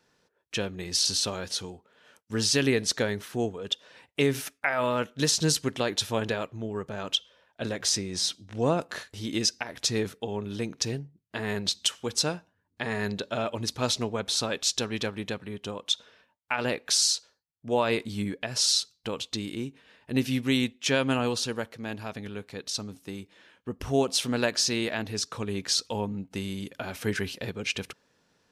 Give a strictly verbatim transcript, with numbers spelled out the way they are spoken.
Germany's societal resilience going forward. If our listeners would like to find out more about Alexei's work, he is active on LinkedIn and Twitter, and uh, on his personal website, w w w dot alex yus dot d e. And if you read German, I also recommend having a look at some of the reports from Alexei and his colleagues on the uh, Friedrich Ebert Stiftung.